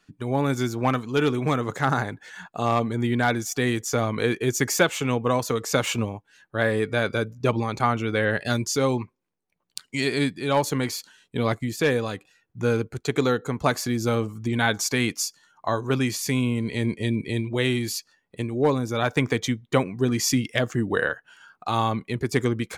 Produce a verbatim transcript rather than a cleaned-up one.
New Orleans is one of literally one of a kind um, in the United States. Um, it, it's exceptional, but also exceptional, right? That that double entendre there, and so it, it also makes, you know, like you say, like the particular complexities of the United States are really seen in in in ways in New Orleans that I think that you don't really see everywhere. Um, in particular, because